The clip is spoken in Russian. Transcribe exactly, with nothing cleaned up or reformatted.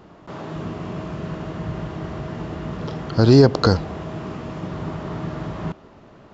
репка